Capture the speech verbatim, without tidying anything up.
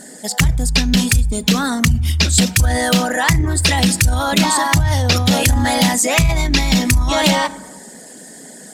Las cartas que me hiciste tú a mí, no se puede borrar nuestra historia. No se puede borrar. Porque yo me la sé de memoria. Yeah.